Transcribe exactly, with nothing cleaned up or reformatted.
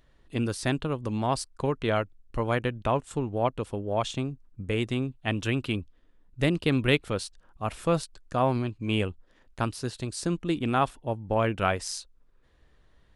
in the center of the mosque courtyard provided doubtful water for washing, bathing, and drinking. Then came breakfast, our first government meal, consisting simply enough of boiled rice.